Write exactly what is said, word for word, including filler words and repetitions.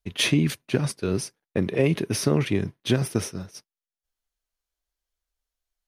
a Chief Justice and eight Associate Justices.